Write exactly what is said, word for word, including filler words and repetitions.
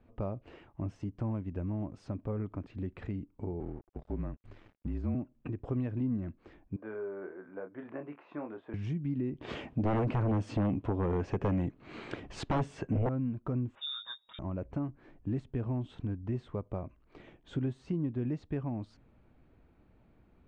pas, en citant évidemment saint Paul quand il écrit aux, aux Romains. Disons les premières lignes de la bulle d'indiction de ce jubilé de l'incarnation pour euh, cette année. Spes non conf... En latin, l'espérance ne déçoit pas. Sous le signe de l'espérance,